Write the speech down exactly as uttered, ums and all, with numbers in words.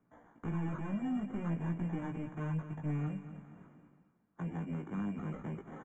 But I was wondering if you might happen to have your phone with you tomorrow. I have your time, but it's like